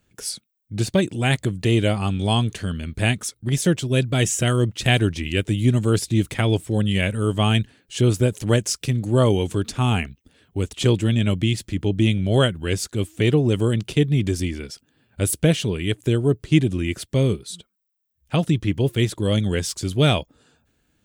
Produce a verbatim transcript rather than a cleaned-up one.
Despite lack of data on long-term impacts, research led by Saurabh Chatterjee at the University of California at Irvine shows that threats can grow over time, with children and obese people being more at risk of fatal liver and kidney diseases, especially if they're repeatedly exposed. Healthy people face growing risks as well.